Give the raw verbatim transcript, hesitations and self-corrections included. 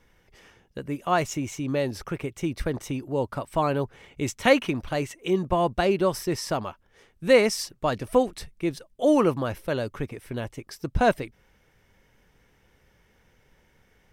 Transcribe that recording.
that the I C C Men's Cricket T twenty World Cup final is taking place in Barbados this summer. This, by default, gives all of my fellow cricket fanatics the perfect